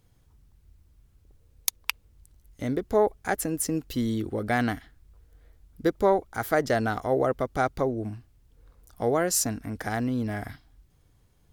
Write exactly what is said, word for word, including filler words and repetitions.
Mbepɔw atsentsen pii wɔ Ghana. Bepɔw Afadza na ɔwar papaapa wɔ mu. Ɔwar sen nkaa no nyinaa.